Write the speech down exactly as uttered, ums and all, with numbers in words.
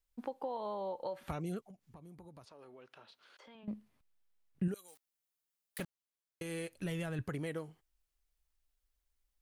un poco off. Para mí, para mí un poco pasado de vueltas. Sí. Luego, creo que la idea del primero